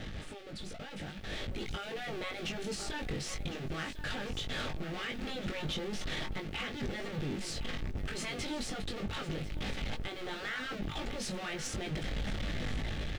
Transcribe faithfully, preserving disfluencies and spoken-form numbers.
performance was over, the owner and manager of the circus, in a black coat, white knee breeches, and patent leather boots, presented himself to the public, and in a loud, pompous voice made the